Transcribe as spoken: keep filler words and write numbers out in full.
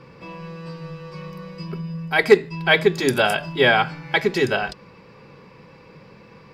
I could, I could do that. Yeah, I could do that.